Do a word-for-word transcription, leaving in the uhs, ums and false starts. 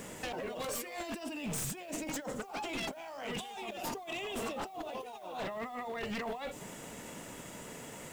Santa doesn't exist. It's your fucking parents. Oh, you destroyed innocence. Oh my God. No, no, no. Wait. You know what?